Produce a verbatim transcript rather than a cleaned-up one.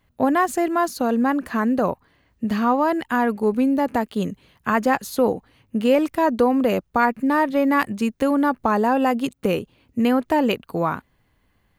ᱚᱱᱟ ᱥᱮᱨᱢᱟ ᱥᱚᱞᱢᱚᱱ ᱠᱷᱟᱱ ᱫᱚ ᱫᱷᱟᱣᱟᱱ ᱟᱨ ᱜᱳᱵᱤᱱᱫᱟ ᱛᱟᱹᱠᱤᱱ ᱟᱡᱟᱜ ᱥᱳ ᱜᱮᱞ ᱠᱟ ᱫᱚᱢ ᱨᱮ ᱯᱟᱨᱴᱱᱟᱨ ᱨᱮᱱᱟᱜ ᱡᱤᱛᱟᱹᱣᱱᱟ ᱯᱟᱞᱟᱣ ᱞᱟᱹᱜᱤᱫ ᱛᱮᱭ ᱱᱮᱣᱛᱟ ᱞᱮᱫ ᱠᱚᱣᱟ ᱾